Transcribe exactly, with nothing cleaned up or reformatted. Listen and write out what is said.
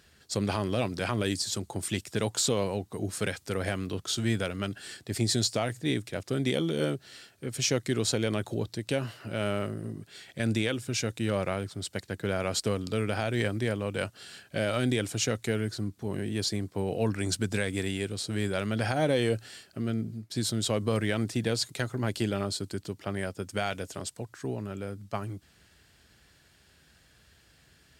som det handlar om. Det handlar givetvis om konflikter också och oförrätter och hämnd och så vidare. Men det finns ju en stark drivkraft och en del eh, försöker då sälja narkotika. Eh, en del försöker göra liksom, spektakulära stölder och det här är ju en del av det. Eh, och en del försöker liksom, på, ge sig in på åldringsbedrägerier och så vidare. Men det här är ju, ja, men, precis som vi sa i början, tidigare så kanske de här killarna har suttit och planerat ett värdetransportrån eller ett bank.